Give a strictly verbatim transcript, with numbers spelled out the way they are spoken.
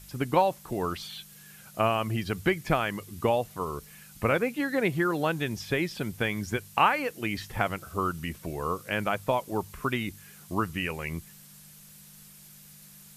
to the golf course. Um, he's a big-time golfer. But I think you're going to hear London say some things that I at least haven't heard before, and I thought were pretty revealing.